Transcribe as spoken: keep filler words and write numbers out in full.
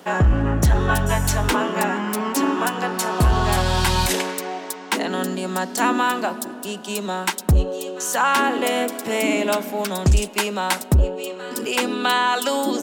Tamanga, tamanga, tamanga, tamanga. Tenondima tamanga kukikima. Sale pelo funo ndipima. Ndima lose.